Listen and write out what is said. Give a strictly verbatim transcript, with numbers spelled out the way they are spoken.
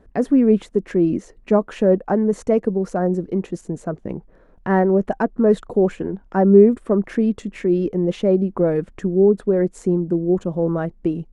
As we reached the trees, Jock showed unmistakable signs of interest in something, and with the utmost caution, I moved from tree to tree in the shady grove towards where it seemed the waterhole might be.